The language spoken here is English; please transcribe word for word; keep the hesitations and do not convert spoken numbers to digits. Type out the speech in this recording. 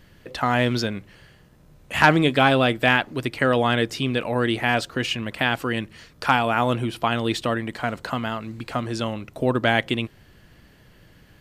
at times, and having a guy like that with a Carolina team that already has Christian McCaffrey and Kyle Allen, who's finally starting to kind of come out and become his own quarterback, getting